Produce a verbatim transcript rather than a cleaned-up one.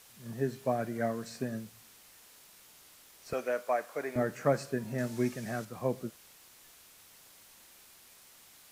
in his body our sin, so that by putting our trust in him, we can have the hope of